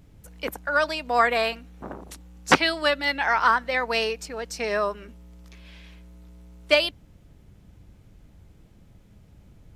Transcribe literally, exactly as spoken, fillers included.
It's early morning. Two women are on their way to a tomb. They